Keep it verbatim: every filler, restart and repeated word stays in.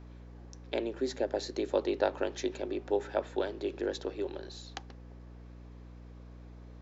An increased capacity for data crunching can be both helpful and dangerous to humans.